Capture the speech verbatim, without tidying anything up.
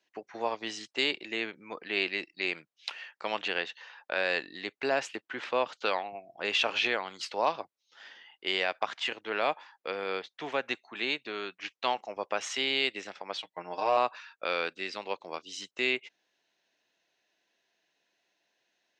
pour pouvoir visiter les mo les les les, mmh, comment dirais-je? Heu, les places les plus fortes en et chargées en histoire et à partir de là, heu, tout va découler de du temps qu'on va passer, des informations qu'on aura, heu, des endroits qu'on va visiter.